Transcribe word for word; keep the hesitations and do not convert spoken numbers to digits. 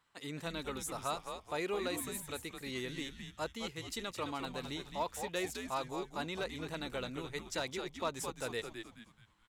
ಇಂಧನಗಳು ಸಹ ಪೈರೋಲೈಸಿಸ್ ಪ್ರತಿಕ್ರಿಯೆಯಲ್ಲಿ ಅತಿ ಹೆಚ್ಚಿನ ಪ್ರಮಾಣದಲ್ಲಿ ಆಕ್ಸಿಡೈಸ್ಡ್ ಹಾಗೂ ಅನಿಲ ಇಂಧನಗಳನ್ನು ಹೆಚ್ಚಾಗಿ ಉತ್ಪಾದಿಸುತ್ತದೆ.